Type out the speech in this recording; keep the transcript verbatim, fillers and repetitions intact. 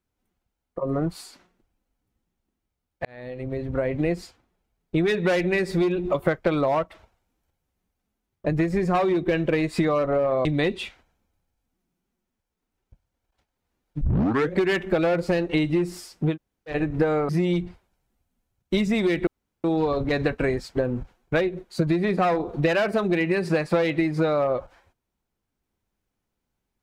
tolerance and image brightness. Image brightness will affect a lot, and this is how you can trace your uh, image. Accurate colors and edges will be the easy, easy way to, to uh, get the trace done, right? So this is how there are some gradients, that's why it is uh,